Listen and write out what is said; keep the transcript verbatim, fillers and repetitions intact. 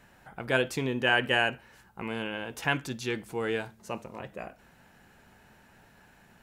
I've got it tuned in DADGAD. I'm gonna attempt a jig for you, something like that.